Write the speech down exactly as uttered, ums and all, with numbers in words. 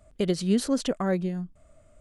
It is useless to argue.